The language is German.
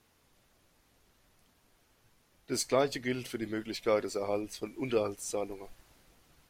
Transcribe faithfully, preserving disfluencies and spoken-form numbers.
Das Gleiche gilt für die Möglichkeit des Erhalts von Unterhaltszahlungen.